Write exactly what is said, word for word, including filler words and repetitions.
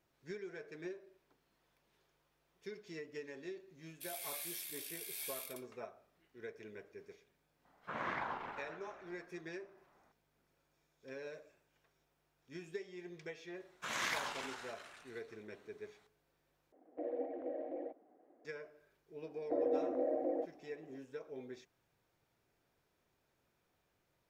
Gül üretimi Türkiye geneli yüzde altmış beşi Isparta'mızda üretilmektedir. Elma üretimi yüzde yirmi beşi Isparta'mızda üretilmektedir. Uluborlu'da Türkiye'nin yüzde on beşi